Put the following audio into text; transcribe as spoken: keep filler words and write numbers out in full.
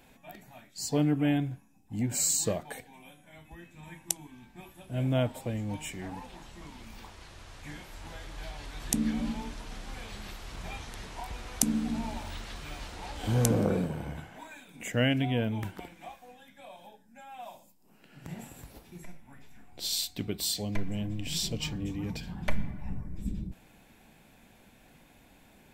Slenderman, you suck. I'm not playing with you. Trying again. Stupid Slenderman, you're such an idiot.